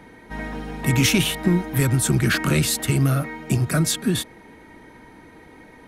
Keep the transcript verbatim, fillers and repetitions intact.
Die Geschichten werden zum Gesprächsthema in ganz Österreich.